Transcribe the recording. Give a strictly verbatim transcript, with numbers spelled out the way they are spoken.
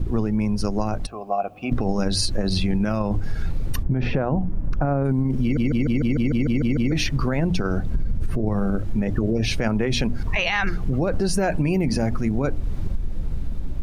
really means a lot to a lot of people, as as you know. Michelle, um, you, you, you, you, you, you, you wish grantor for Make-A-Wish Foundation. I am. What does that mean exactly? What